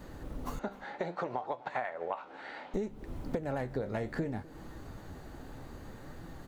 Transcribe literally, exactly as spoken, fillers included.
เอ้คุณหมอก็แปลกว่ะนี่เป็นอะไรเกิดอะไรขึ้นอ่ะ